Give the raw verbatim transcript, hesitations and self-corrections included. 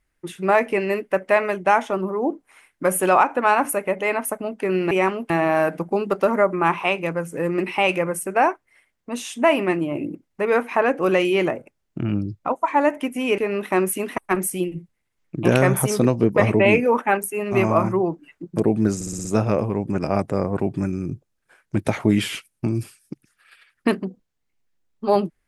مش في دماغك ان انت بتعمل ده عشان هروب. بس لو قعدت مع نفسك هتلاقي نفسك ممكن يعني ممكن آه، تكون بتهرب مع حاجة بس من حاجة، بس ده مش دايما يعني، ده بيبقى في حالات قليلة يعني، مم. او في حالات كتير يمكن خمسين خمسين. يعني ده خمسين حاسس انه بتكون بيبقى هروب. محتاج وخمسين بيبقى اه، هروب. هروب من الزهق، هروب من القعدة، هروب من من التحويش. مم. ممكن.